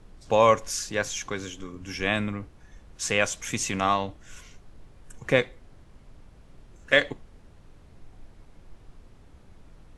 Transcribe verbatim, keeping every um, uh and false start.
esportes e essas coisas do, do género, C S profissional. O que é, o que é-